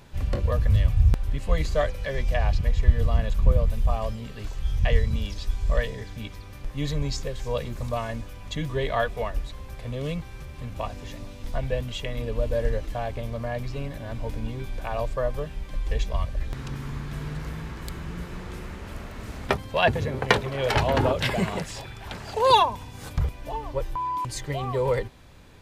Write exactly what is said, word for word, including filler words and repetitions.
Working new. Before you start every cast, make sure your line is coiled and piled neatly at your knees or at your feet. Using these tips will let you combine two great art forms, canoeing and fly fishing. I'm Ben Duchesney, the web editor of Kayak Angler Magazine, and I'm hoping you paddle forever and fish longer. Fly fishing with your canoe is all about balance. What screen door?